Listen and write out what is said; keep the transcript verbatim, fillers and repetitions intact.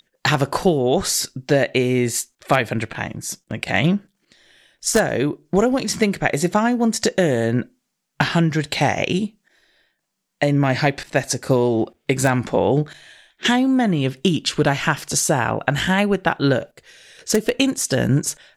have a course that is five hundred pounds, okay? So what I want you to think about is if I wanted to earn one hundred K in my hypothetical example, how many of each would I have to sell and how would that look? So for instance,